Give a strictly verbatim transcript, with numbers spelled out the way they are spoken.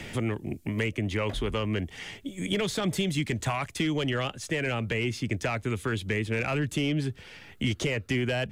and making jokes with them. And you, you know, some teams you can talk to when you're standing on base. You can talk to the first baseman. Other teams, you can't do that.